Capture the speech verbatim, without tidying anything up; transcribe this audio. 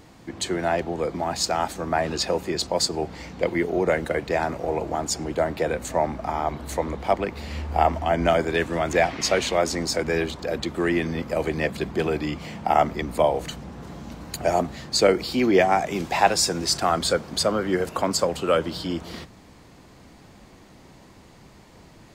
to enable that my staff remain as healthy as possible, that we all don't go down all at once and we don't get it from um, from the public. Um, I know that everyone's out and socialising, so there's a degree in, of inevitability um, involved. Um, so here we are in Paterson this time. So some of you have consulted over here.